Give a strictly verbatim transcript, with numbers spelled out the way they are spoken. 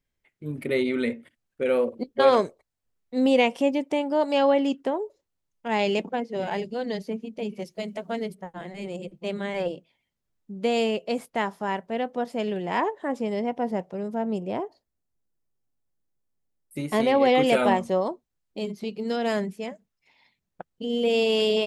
Increíble. Pero bueno, No, mira que yo tengo mi abuelito, a él le pasó algo, no sé si te diste cuenta cuando estaban en ese tema de, de estafar, pero por celular, haciéndose pasar por un familiar. sí, A mi sí, he abuelo le escuchado. pasó en su ignorancia. Le